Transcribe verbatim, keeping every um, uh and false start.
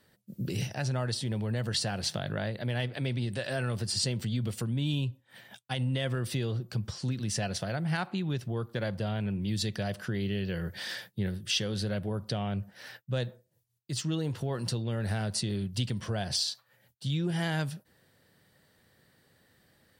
as an artist, you know, we're never satisfied, right? I mean, I maybe, I don't know if it's the same for you, but for me, I never feel completely satisfied. I'm happy with work that I've done and music I've created or, you know, shows that I've worked on, but it's really important to learn how to decompress. Do you have